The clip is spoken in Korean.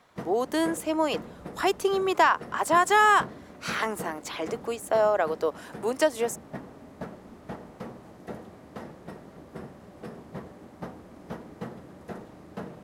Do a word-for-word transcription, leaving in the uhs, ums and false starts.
모든 세모인 화이팅입니다. 아자아자 항상 잘 듣고 있어요 라고 또 문자 주셨습니다.